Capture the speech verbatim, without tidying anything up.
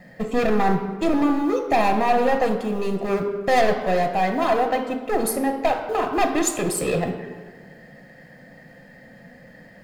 firman ilman mitään. Mä olin jotenkin niin kuin pelkoja tai mä jotenkin tunsin, että mä, mä pystyn siihen.